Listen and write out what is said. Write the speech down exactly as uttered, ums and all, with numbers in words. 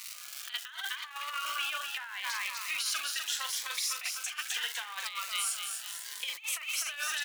And Alan Powell will be your guide through some of the Trust's most spectacular gardens. In this episode